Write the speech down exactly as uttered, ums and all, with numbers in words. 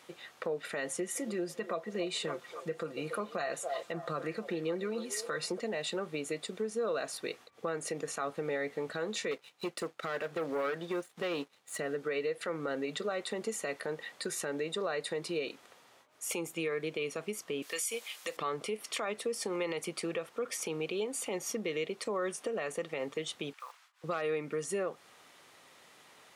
Pope Francis seduced the population, the political class, and public opinion during his first international visit to Brazil last week. Once in the South American country, he took part of the World Youth Day, celebrated from Monday, July twenty-second to Sunday, July twenty-eighth. Since the early days of his papacy, the pontiff tried to assume an attitude of proximity and sensibility towards the less advantaged people. While in Brazil,